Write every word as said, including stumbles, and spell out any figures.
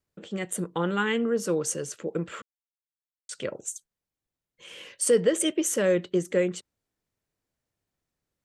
looking at some online resources for improving skills. So this episode is going to